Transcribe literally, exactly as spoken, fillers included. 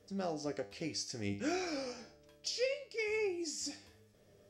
Smells like a case to me. Jinkies!